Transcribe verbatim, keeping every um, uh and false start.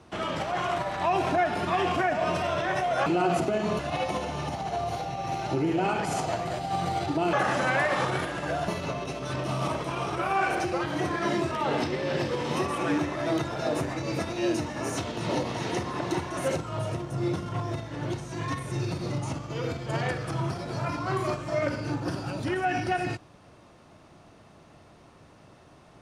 Open, open. Relax, Ben. Relax. Mark.